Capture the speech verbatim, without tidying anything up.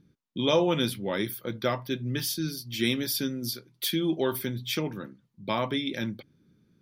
Lowe and his wife adopted Missus Jamieson's two orphaned children, Bobby and Polly.